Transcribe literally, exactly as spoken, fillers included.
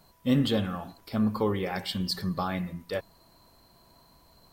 In general, chemical reactions combine indefinitely.